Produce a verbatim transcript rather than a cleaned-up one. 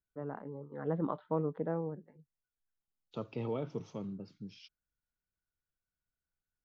لا لا، يعني لازم اطفال وكده ولا ايه؟ طب كهواية فور فن بس مش